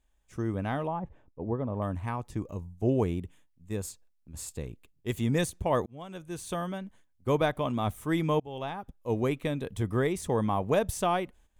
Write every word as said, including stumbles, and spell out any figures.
true in our life, but we're going to learn how to avoid this mistake. If you missed part one of this sermon, go back on my free mobile app, Awakened to Grace, or my website,